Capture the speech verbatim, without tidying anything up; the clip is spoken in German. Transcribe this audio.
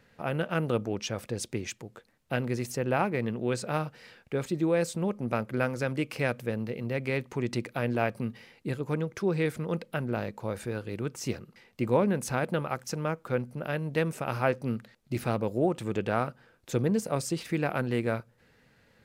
Eine andere Botschaft des Beige-Book. Angesichts der Lage in den U S A dürfte die U S-Notenbank langsam die Kehrtwende in der Geldpolitik einleiten, ihre Konjunkturhilfen und Anleihekäufe reduzieren. Die goldenen Zeiten am Aktienmarkt könnten einen Dämpfer erhalten. Die Farbe Rot würde da, zumindest aus Sicht vieler Anleger,